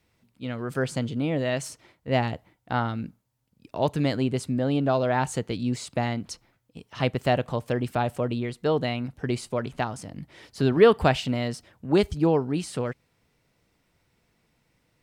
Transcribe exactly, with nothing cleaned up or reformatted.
you know, reverse engineer this, that um, ultimately this million dollar asset that you spent hypothetical thirty-five, forty years building produced forty thousand. So the real question is, with your resource,